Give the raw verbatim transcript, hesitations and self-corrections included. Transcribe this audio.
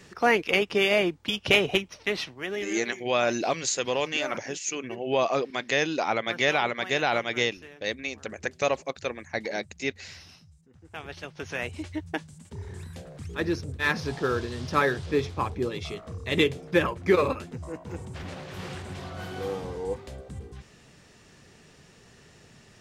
كلانك اي كي اي بي كي هيت فيش ريلي يعني هو الامن السيبراني انا بحسه ان هو مجال على مجال على مجال على مجال فاهمني انت محتاج تعرف اكتر من حاجه كتير. Not much else to say. I just massacred an entire fish population and it felt good. Oh.